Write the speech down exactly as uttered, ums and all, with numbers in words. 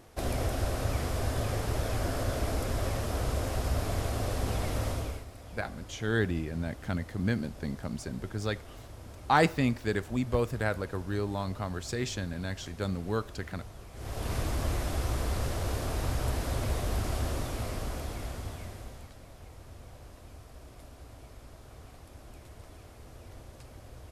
that maturity and that kind of commitment thing comes in, because like I think that if we both had had like a real long conversation and actually done the work to kind of